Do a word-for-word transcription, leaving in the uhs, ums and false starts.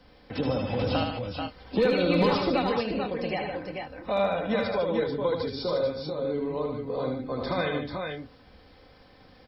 Yeah, you talked about bringing people together. together. Uh, yes, well, yes, budget, so, so they were on, on, on time. time.